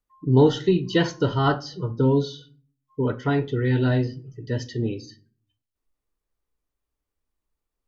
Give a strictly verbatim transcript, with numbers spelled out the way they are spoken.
Mostly just the hearts of those who are trying to realize their destinies.